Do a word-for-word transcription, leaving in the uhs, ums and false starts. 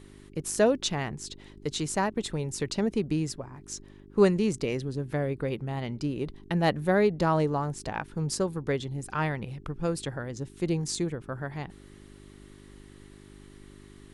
It so chanced that she sat between Sir Timothy Beeswax, who in these days was a very great man indeed, and that very Dolly Longstaff, whom Silverbridge in his irony had proposed to her as a fitting suitor for her hand.